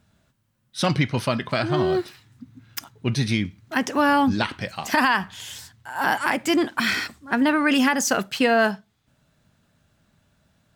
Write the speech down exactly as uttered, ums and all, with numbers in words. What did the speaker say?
Some people find it quite hard. Mm. Or did you I d- well, lap it up? uh, I didn't. I've never really had a sort of pure